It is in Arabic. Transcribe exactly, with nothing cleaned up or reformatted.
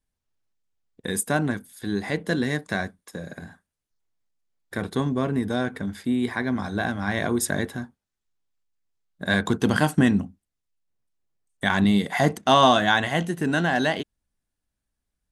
استنى، في الحتة اللي هي بتاعت كرتون بارني ده كان في حاجة معلقة معايا قوي ساعتها. آه كنت بخاف منه. يعني حت اه يعني حتة ان انا الاقي